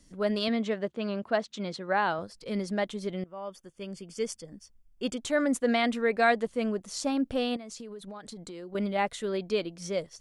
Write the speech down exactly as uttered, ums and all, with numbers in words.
When the image of the thing in question is aroused, inasmuch as it involves the thing's existence, it determines the man to regard the thing with the same pain as he was wont to do when it actually did exist.